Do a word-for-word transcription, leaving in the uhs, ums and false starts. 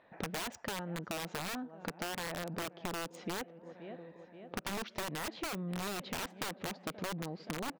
повязка на глаза, которая блокирует свет, потому что иначе мне часто просто трудно уснуть,